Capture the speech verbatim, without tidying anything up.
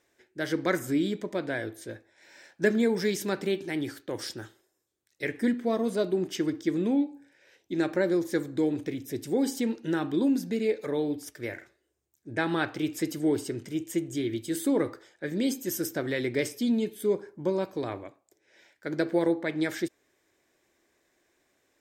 Даже борзые попадаются. Да мне уже и смотреть на них тошно». Эркюль Пуаро задумчиво кивнул и направился в дом тридцать восемь на Блумсбери-Роуд-сквер. Дома тридцать восемь, тридцать девять и сорок вместе составляли гостиницу «Балаклава». Когда Пуаро, поднявшись